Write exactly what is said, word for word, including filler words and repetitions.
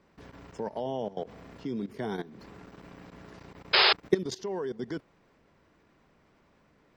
for all humankind. In the story of the Good